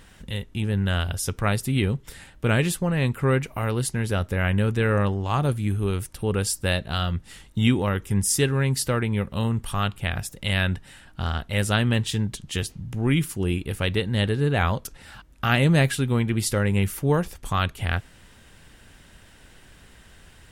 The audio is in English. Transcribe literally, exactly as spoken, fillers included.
even uh, surprise to you. But I just want to encourage our listeners out there. I know there are a lot of you who have told us that um, you are considering starting your own podcast. And uh, as I mentioned just briefly, if I didn't edit it out, I am actually going to be starting a fourth podcast.